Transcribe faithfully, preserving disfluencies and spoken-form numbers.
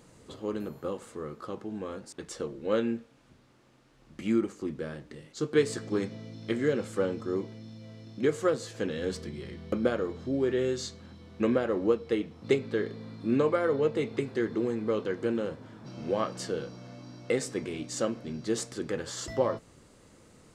I was holding the belt for a couple months until one beautifully bad day. So basically, if you're in a friend group, your friend's finna instigate. No matter who it is, no matter what they think they're, no matter what they think they're doing, bro, they're gonna want to instigate something just to get a spark.